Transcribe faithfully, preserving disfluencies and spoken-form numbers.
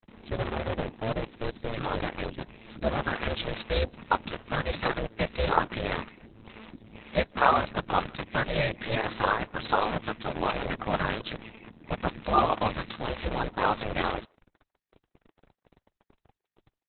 to the higher than forty speed beam motor engine with an engine speed up to thirty-seven fifty R P M. It powers the pump to thirty-eight P S I for solids up to one and a quarter inches with a flow of over twenty-one thousand gallons.